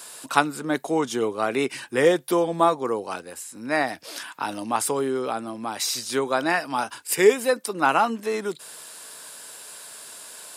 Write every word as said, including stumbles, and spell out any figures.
缶詰工場があり、冷凍マグロがですね、あのまあそういうあのまあ市場がね、まあ整然と並んでいる。